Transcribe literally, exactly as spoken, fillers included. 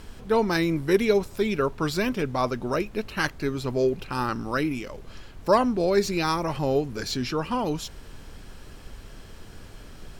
Domain video theater presented by the great detectives of old-time radio. From Boise, Idaho, this is your host,